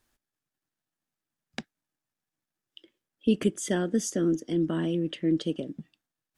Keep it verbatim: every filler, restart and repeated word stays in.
He could sell the stones and buy a return ticket.